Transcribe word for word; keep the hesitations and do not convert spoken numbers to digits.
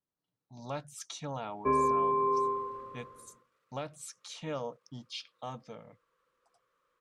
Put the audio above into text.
Let's kill ourselves. It's let's kill each other.